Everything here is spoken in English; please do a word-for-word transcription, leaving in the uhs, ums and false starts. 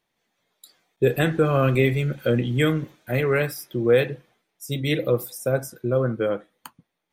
The emperor gave him a young heiress to wed, Sibylle of Saxe-Lauenburg.